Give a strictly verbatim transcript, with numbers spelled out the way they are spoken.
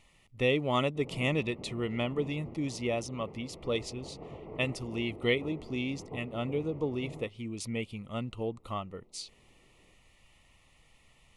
They wanted the candidate to remember the enthusiasm of these places and to leave greatly pleased and under the belief that he was making untold converts.